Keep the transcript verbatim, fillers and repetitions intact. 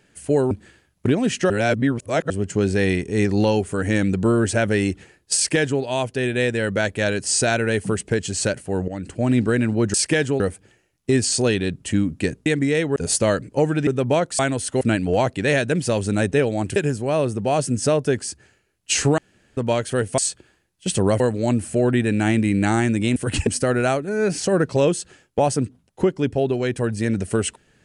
four, but he only struck at Beaver Clackers, which was a, a low for him. The Brewers have a scheduled off day today. They are back at it Saturday. First pitch is set for one twenty. Brandon Woodruff scheduled is slated to get the N B A where the start. Over to the, the Bucks. Final score tonight in Milwaukee. They had themselves a night they will want to hit as well as the Boston Celtics try the Bucks for a five. Just a rough score of one forty to ninety-nine. The game for game started out eh, sort of close. Boston quickly pulled away towards the end of the first.